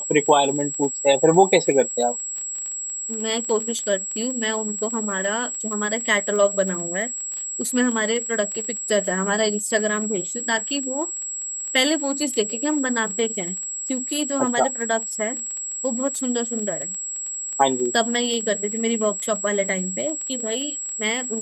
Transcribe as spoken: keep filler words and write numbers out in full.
Requirement पूछते हैं, फिर वो कैसे करते हैं आप? मैं कोशिश करती हूँ, मैं उनको हमारा जो हमारा कैटलॉग बना हुआ है उसमें हमारे प्रोडक्ट की पिक्चर है, हमारा इंस्टाग्राम भेजती हूँ, ताकि वो पहले वो चीज देखे कि हम बनाते क्या है, क्योंकि जो अच्छा। हमारे प्रोडक्ट्स है वो बहुत सुंदर सुंदर है। हाँ जी। तब मैं यही करती थी मेरी वर्कशॉप वाले टाइम पे कि भाई मैं